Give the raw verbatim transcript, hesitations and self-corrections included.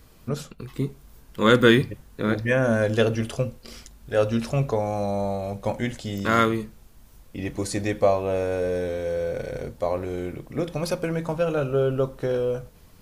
neuf. Ok. Ouais, bah oui. Ou Ouais. bien euh, l'ère d'Ultron. L'ère d'Ultron, quand, quand Hulk Ah il, oui. il est possédé par, euh, par le, l'autre, comment il s'appelle le mec en vert là? Le Loc. euh,